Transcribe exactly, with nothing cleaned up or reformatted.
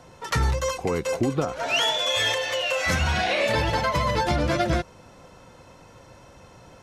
Ko je kuda?